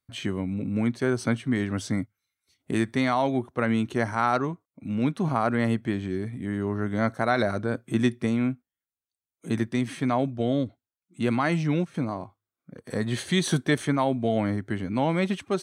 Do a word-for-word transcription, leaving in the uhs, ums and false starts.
muito interessante mesmo, assim. Ele tem algo pra mim que é raro, muito raro em R P G, e eu joguei uma caralhada. Ele tem, ele tem final bom, e é mais de um final. É difícil ter final bom em R P G. Normalmente é tipo assim,